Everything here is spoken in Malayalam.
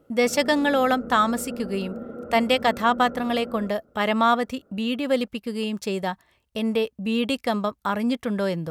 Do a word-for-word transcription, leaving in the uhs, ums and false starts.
ദശകങ്ങളോളം താമസിക്കുകയും തൻ്റെ കഥാപാത്രങ്ങളെക്കൊണ്ട് പരമാവധി ബീഡി വലിപ്പിക്കുകയും ചെയ്ത എൻ്റെ ബീഡിക്കമ്പം അറിഞ്ഞിട്ടുണ്ടോ എന്തോ